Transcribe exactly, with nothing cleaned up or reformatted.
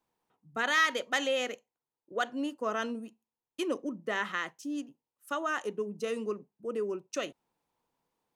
Baraade ɓaleere waɗni ko ranwi ina udda haa tiiɗi fawa e dow jaygol boɗewol coy.